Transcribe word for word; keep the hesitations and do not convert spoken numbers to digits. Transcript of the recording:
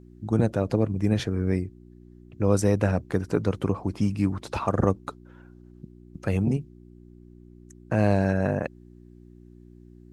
جونة تعتبر مدينة شبابية، اللي هو زي دهب كده، تقدر تروح وتيجي وتتحرك. فاهمني؟ آه.